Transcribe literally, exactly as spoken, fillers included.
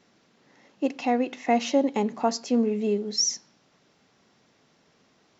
It carried fashion and costume reviews.